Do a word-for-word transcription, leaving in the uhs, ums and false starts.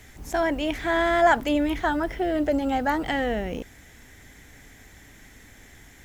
สวัสดีค่ะหลับดีไหมคะเมื่อคืนเป็นยังไงบ้างเอ่ย